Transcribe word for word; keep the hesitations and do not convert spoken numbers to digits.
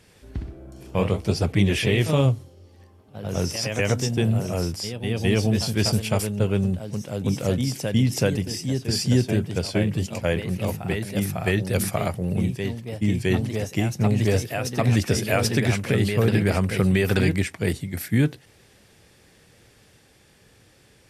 Frau Doktor Sabine Schäfer als Ärztin, als Ernährungswissenschaftlerin und als vielseitig interessierte Persönlichkeit und auch mit viel Welterfahrung und viel Weltbegegnung. Wir haben nicht das erste Gespräch heute, wir haben schon mehrere Gespräche geführt.